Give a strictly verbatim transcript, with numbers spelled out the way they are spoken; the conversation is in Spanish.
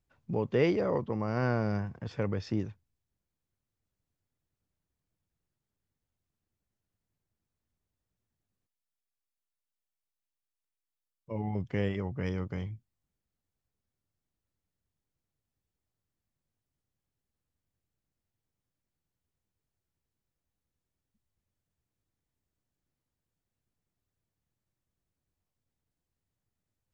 ¿Botella o tomar cervecita? Ok, ok, ok.